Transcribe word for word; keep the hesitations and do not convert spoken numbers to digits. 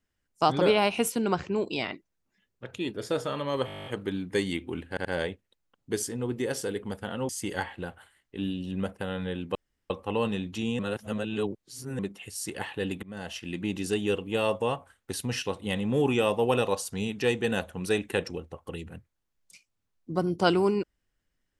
لا فطبيعي هيحس انه مخنوق يعني. اكيد، اساسا انا ما بحب الضيق والهاي. بس انه بدي اسالك مثلا، انه بتحسي احلى ال- مثلا البنطلون الجين مثلا لو بتحسي احلى القماش اللي بيجي زي الرياضه، بس مش ر... يعني مو رياضه ولا رسمي، جاي بيناتهم زي الكاجوال تقريبا. بنطلون